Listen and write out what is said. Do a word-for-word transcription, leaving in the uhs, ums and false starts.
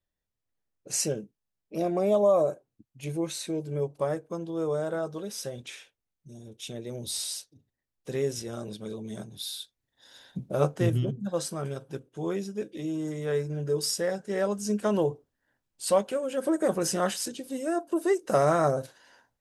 Assim, minha mãe, ela divorciou do meu pai quando eu era adolescente, né? Eu tinha ali uns treze anos, mais ou menos. Ela teve um Uhum. relacionamento depois e, de- e aí não deu certo e aí ela desencanou. Só que eu já falei com ela, eu falei assim, eu acho que você devia aproveitar.